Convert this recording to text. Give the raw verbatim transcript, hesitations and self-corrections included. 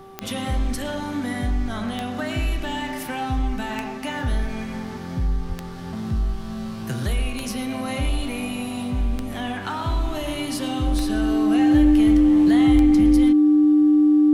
Gentlemen on their way back from backgammon, the ladies in waiting are always oh so elegant.